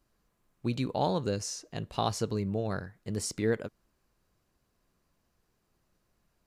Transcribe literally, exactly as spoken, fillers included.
We do all of this and possibly more in the spirit of